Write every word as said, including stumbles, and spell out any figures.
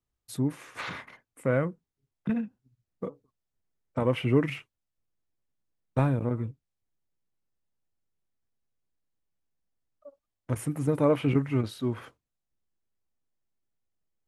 سوف. فاهم. تعرفش جورج؟ لا يا راجل. بس انت ازاي تعرفش جورج وسوف؟